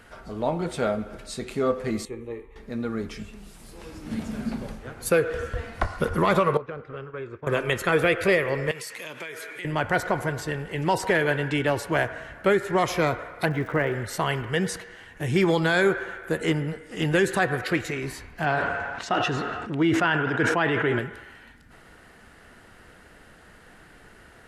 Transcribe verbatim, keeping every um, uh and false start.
a longer-term, secure peace in the, in the region. So, the right honourable gentleman raised the point about Minsk. I was very clear on Minsk, uh, both in my press conference in, in Moscow and indeed elsewhere. Both Russia and Ukraine signed Minsk. Uh, he will know that in, in those type of treaties, uh, such as we found with the Good Friday Agreement,